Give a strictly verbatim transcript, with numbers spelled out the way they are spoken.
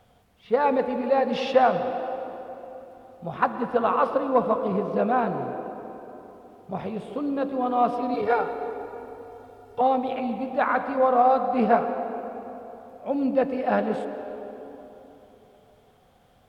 شامة بلاد الشام، محدث العصر وفقيه الزمان، محيي السنة وناصرها، قامع البدعة ورادها، عمدة أهل السنة